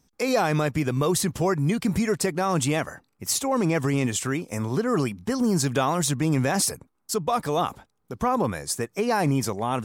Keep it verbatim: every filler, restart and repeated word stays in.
A I might be the most important new computer technology ever. It's storming every industry, and literally billions of dollars are being invested. So buckle up. The problem is that A I needs a lot of